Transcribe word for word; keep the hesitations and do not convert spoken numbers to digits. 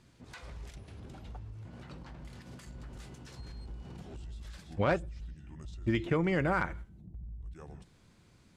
What? Did he kill me or not?